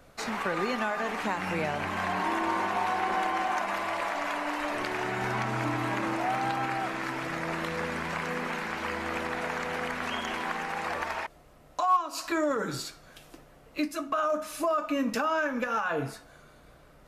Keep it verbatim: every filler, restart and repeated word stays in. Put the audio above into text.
For Leonardo DiCaprio. Oscars! It's about fucking time, guys!